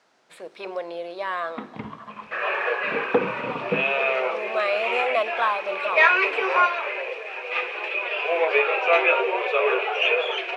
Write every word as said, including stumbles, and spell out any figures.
สื่อพิมพ์วันนี้หรือยังรู้ไหมเรื่องนั้นกลายเป็นข่าว